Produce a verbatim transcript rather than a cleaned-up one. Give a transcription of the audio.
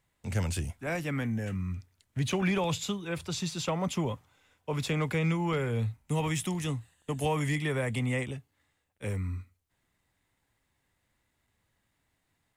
kan man sige. Ja, jamen, øh, vi tog lige et års tid efter sidste sommertur, hvor vi tænkte, okay, nu, øh, nu hopper vi i studiet. Nu prøver vi virkelig at være geniale. Øhm.